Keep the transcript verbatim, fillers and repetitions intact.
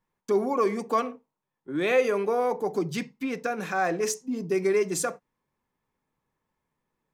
to wuro yukon weeyo ngo koko jippi tan ha lesɗi degereji sappo